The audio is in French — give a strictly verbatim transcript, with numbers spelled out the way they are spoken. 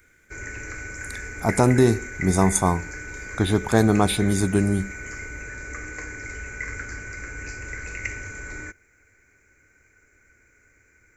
Attendez, mes enfants, que je prenne ma chemise de nuit.